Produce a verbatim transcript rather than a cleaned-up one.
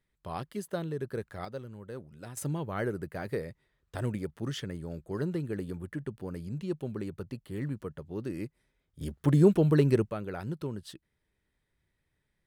பாகிஸ்தான்ல இருக்கற காதலனோட உல்லாசமா வாழறதுக்காக தன்னுடைய புருஷனையும் குழந்தைங்களையும் விட்டுட்டு போன இந்திய பொம்பளைய பத்தி கேள்விப்பட்டபோது இப்படியும் பொம்பளைங்க இருப்பாங்களான்னு தோணுச்சு.